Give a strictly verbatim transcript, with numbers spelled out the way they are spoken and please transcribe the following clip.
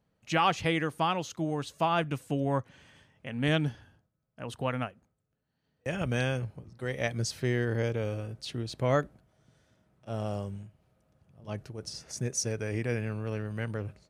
Josh Hader. Final scores five to four. And, men, that was quite a night. Yeah, man. It was a great atmosphere at uh, Truist Park. Um, I liked what Snit said, that he doesn't even really remember